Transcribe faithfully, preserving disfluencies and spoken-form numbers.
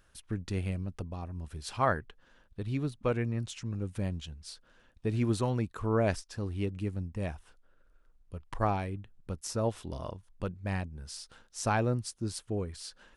whispered to him at the bottom of his heart that he was but an instrument of vengeance, that he was only caressed till he had given death. But pride, but self-love, but madness silenced this voice,